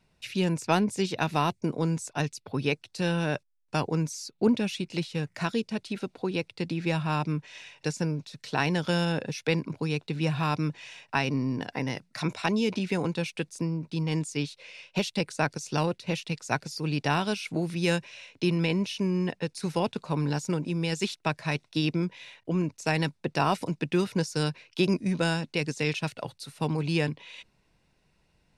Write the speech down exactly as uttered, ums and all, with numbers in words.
vierundzwanzig erwarten uns als Projekte bei uns unterschiedliche karitative Projekte, die wir haben. Das sind kleinere Spendenprojekte. Wir haben ein, eine Kampagne, die wir unterstützen, die nennt sich Hashtag Sag es laut, Hashtag Sag es solidarisch, wo wir den Menschen äh, zu Worte kommen lassen und ihm mehr Sichtbarkeit geben, um seine Bedarf und Bedürfnisse gegenüber der Gesellschaft auch zu formulieren.